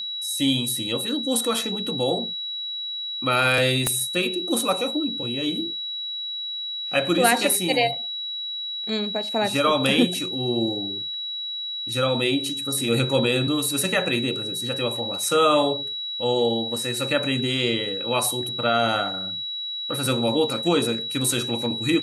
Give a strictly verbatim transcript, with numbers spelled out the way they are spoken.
Sim, sim. Eu fiz um curso que eu achei muito bom, mas tem, tem curso lá que é ruim, pô. E aí? Aí por Tu isso que, acha que seria. assim, Hum, pode falar, desculpa. geralmente o. Geralmente, tipo assim, eu recomendo, se você quer aprender, por exemplo, você já tem uma formação, ou você só quer aprender o assunto para para fazer alguma outra coisa que não seja colocar no currículo.